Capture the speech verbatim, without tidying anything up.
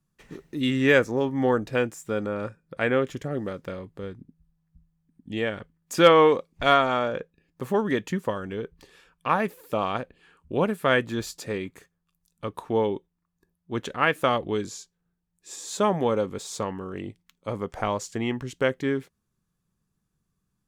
Yeah, it's a little more intense than uh I know what you're talking about though, but yeah. So uh before we get too far into it, I thought, what if I just take a quote which I thought was somewhat of a summary of a Palestinian perspective,